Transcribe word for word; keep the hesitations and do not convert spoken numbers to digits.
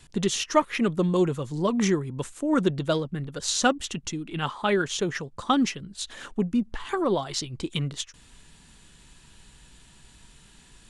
The destruction of the motive of luxury before the development of a substitute in a higher social conscience would be paralyzing to industry.